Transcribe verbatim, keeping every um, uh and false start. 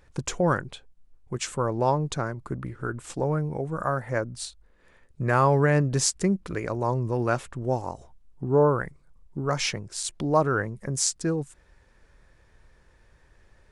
The torrent, which for a long time could be heard flowing over our heads, now ran distinctly along the left wall, roaring, rushing, spluttering, and still